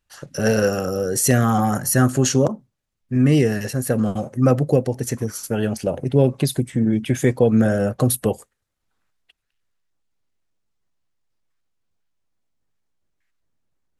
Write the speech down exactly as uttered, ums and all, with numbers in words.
Euh, c'est un, c'est un faux choix, mais euh, sincèrement, il m'a beaucoup apporté cette expérience-là. Et toi, qu'est-ce que tu, tu fais comme, euh, comme sport?